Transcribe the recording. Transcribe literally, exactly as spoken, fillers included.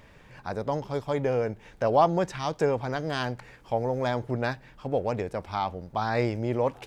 อาจจะต้องค่อยๆเดินแต่ว่าเมื่อเช้าเจอพนักงานของโรงแรมคุณนะเขาบอกว่าเดี๋ยวจะพาผมไปมีรถ